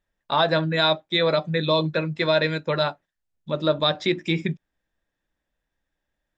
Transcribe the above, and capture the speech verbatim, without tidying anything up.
आज हमने आपके और अपने लॉन्ग टर्म के बारे में थोड़ा मतलब बातचीत की।